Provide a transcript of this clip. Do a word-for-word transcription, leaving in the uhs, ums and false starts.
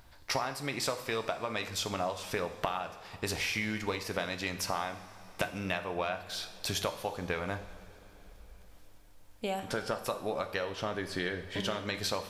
Trying to make yourself feel better by making someone else feel bad is a huge waste of energy and time that never works. So stop fucking doing it. Yeah. That's, that's like what a girl's trying to do to you. She's mm-hmm. trying to make herself